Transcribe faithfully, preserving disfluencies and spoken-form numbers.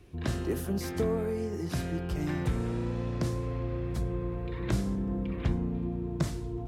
Different story this became.